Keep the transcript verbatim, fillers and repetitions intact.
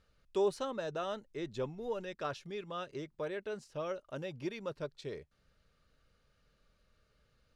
તોસા મેદાન એ જમ્મુ અને કાશ્મીરમાં એક પર્યટન સ્થળ અને ગિરિમથક છે.